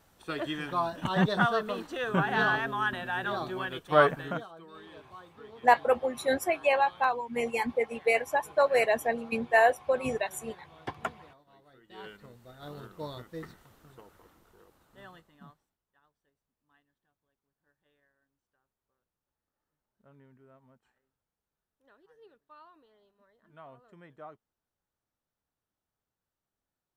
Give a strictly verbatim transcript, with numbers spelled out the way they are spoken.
It's like you didn't... Probably me too. I, I am on it. I don't do anything with it. La propulsión se lleva a cabo mediante diversas toberas alimentadas por hidracina. I don't even do that much. No, he doesn't even follow me anymore. No, too many dogs.